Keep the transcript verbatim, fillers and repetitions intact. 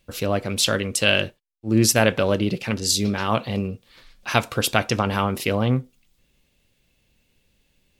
I feel like I'm starting to lose that ability to kind of zoom out and have perspective on how I'm feeling.